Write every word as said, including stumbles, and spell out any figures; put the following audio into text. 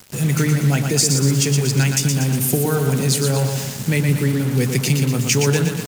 An agreement like this in the region was nineteen ninety-four, when Israel made an agreement with the Kingdom of Jordan